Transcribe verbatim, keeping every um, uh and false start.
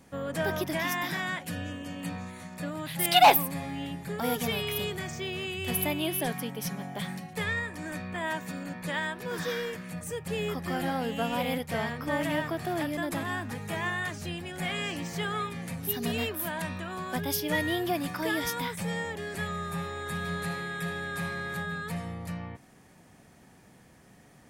ドキドキした。好きです。泳げないくせにとっさに嘘をついてしまった。心を奪われるとはこういうことを言うのだろう。その夏、私は人魚に恋をした。